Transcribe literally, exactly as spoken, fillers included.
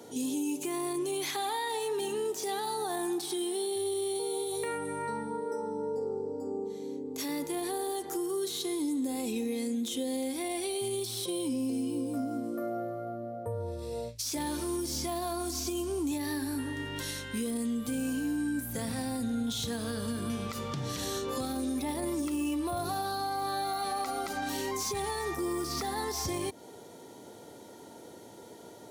一个女孩名叫婉君，她的故事耐人追寻。小小新娘缘定三生，恍然一梦，千古伤心。